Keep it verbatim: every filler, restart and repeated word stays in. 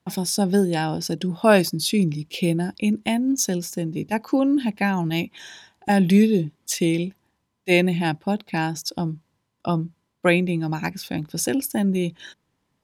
Derfor så ved jeg også, at du højst sandsynligt kender en anden selvstændig, der kunne have gavn af at lytte til denne her podcast om, om branding og markedsføring for selvstændige.